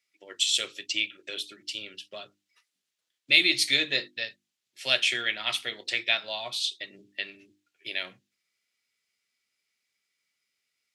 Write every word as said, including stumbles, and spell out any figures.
people are just so fatigued with those three teams. But maybe it's good that that Fletcher and Osprey will take that loss and and you know